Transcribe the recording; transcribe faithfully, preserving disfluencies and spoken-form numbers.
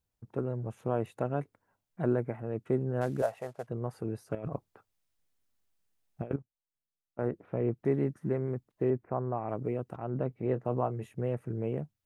ابتدى المشروع يشتغل. قال لك احنا نبتدي نرجع شركة النصر للسيارات. حلو. في- فيبتدي تلم، تبتدي تصنع عربيات عندك، هي طبعا مش مية في المية.